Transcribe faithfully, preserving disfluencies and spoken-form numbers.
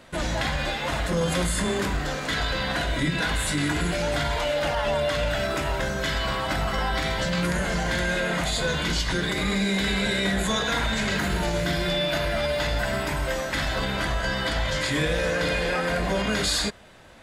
Chiamo Messi